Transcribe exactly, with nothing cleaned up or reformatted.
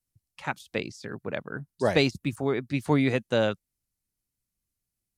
cap space or whatever right. space before before you hit the